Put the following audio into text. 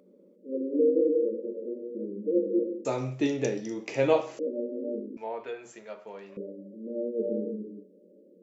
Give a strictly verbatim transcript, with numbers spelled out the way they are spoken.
Something that you cannot modern Singaporean